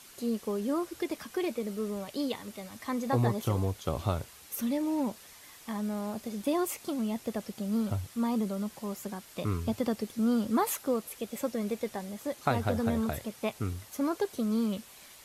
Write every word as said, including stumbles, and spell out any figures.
きこう洋服で隠れてる部分はいいやみたいな感じだったんですよ。思っちゃう思っちゃう。はい。それもあの私ゼオスキンをやってた時に、はい、マイルドのコースがあって、うん、やってた時にマスクをつけて外に出てたんです。日焼け止めもつけて、うん、その時に